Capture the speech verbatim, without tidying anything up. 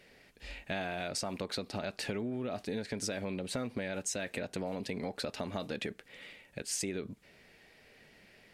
Eh, samt också att jag tror att, jag ska inte säga hundra procent, men jag är rätt säker att det var någonting också att han hade typ ett sido